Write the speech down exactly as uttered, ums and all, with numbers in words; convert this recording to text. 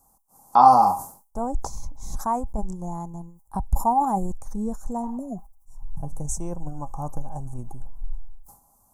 A. Deutsch schreiben lernen. Apprends à écrire l'allemand. الكثير من مقاطع الفيديو.